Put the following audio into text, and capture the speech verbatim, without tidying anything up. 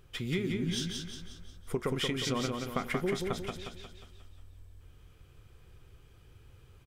to use for Drum Machine Designer Factory Voice Coach.